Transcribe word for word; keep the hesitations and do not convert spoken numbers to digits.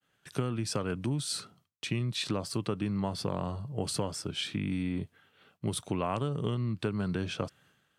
că li s-a redus cinci la sută din masa osoasă și musculară în termen de șase.